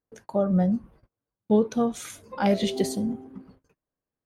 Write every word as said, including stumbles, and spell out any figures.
Corman, both of Irish descent.